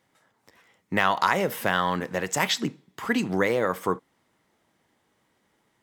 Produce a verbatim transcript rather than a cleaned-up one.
Now, I have found that it's actually pretty rare for